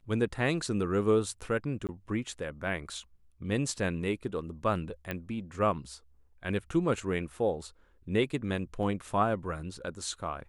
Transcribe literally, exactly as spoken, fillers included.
When the tanks in the rivers threaten to breach their banks, men stand naked on the bund and beat drums, and if too much rain falls, naked men point firebrands at the sky.